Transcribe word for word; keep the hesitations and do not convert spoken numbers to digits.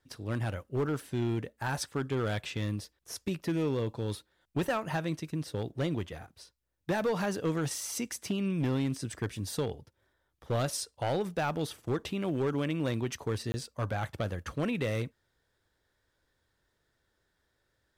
to learn how to order food, ask for directions, speak to the locals without having to consult language apps. Babbel has over sixteen million subscriptions sold. Plus, all of Babbel's fourteen award-winning language courses are backed by their twenty-day